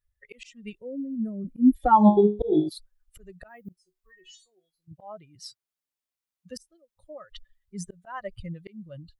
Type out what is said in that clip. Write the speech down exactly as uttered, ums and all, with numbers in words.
issue the only known infallible rules for the guidance of British souls and bodies. This little court is the Vatican of England.